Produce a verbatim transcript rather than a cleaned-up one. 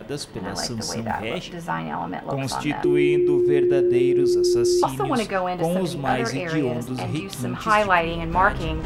pela Samsung Hash, constituindo verdadeiros assassínios com os mais hediondos requintes.